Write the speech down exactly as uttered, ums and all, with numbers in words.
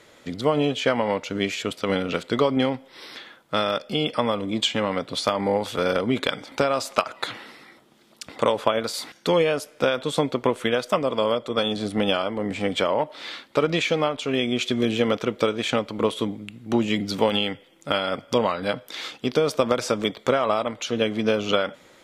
dzwonić. Ja mam oczywiście ustawione, że w tygodniu i analogicznie mamy to samo w weekend. Teraz tak. Profiles. Tu, jest, tu są te profile standardowe, tutaj nic nie zmieniałem, bo mi się nie chciało. Traditional, czyli jeśli wyjdziemy tryb traditional, to po prostu budzik dzwoni e, normalnie. I to jest ta wersja with prealarm, czyli jak widać, że